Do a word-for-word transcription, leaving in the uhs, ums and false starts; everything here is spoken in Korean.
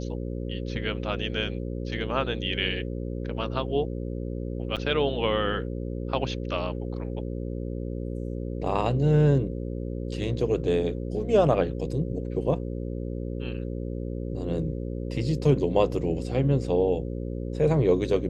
없어. 이 지금 다니는, 지금 하는 일을 그만하고 뭔가 새로운 걸 하고 싶다, 뭐 그런 거? 나는 개인적으로 내 꿈이 하나가 있거든. 목표가 응, 나는 디지털 노마드로 살면서 세상 여기저기